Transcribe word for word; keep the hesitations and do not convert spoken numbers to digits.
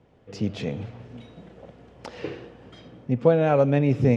teaching. He pointed out many things